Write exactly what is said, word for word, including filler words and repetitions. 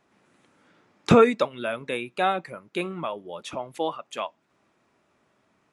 推動兩地加強經貿和創科合作